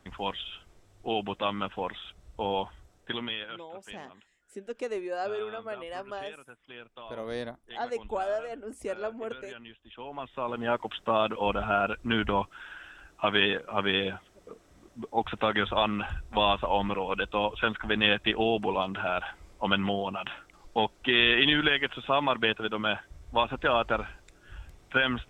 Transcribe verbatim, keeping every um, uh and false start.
Fors, Åbo, Tammerfors och till och med i östra no, o sea, Finland. Siento que debió de haber una manera más Pero ver, adecuada de anunciar la muerte. I början just i Sjömansalen i Jakobstad och det här nu då har vi, har vi också tagit oss an Vasa-området och sen ska vi ner till Åboland här om en månad. Och eh, i nuläget så samarbetar vi då med Vasa Teater främst